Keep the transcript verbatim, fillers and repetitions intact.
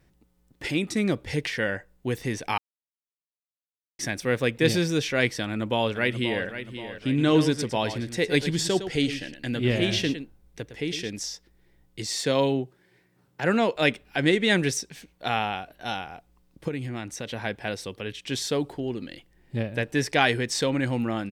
painting a picture with his eyes. Sense where if like this yeah. is the strike zone and the ball is right here, right here, he knows it's a ball. He's gonna take. Like he was so patient, and the yeah. patient, the patience is so. I don't know. Like maybe I'm just uh, uh, putting him on such a high pedestal, but it's just so cool to me yeah. that this guy who hit so many home runs